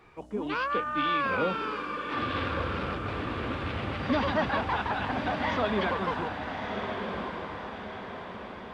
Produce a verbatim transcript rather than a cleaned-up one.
Che dico? Solida così.